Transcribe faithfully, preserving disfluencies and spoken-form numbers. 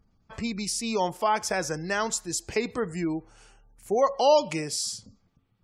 P B C on Fox has announced this pay-per-view for August